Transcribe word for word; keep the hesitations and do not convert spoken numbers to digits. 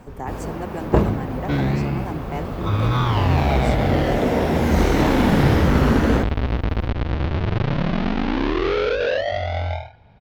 S'han de plantar de manera que la zona d'en pèl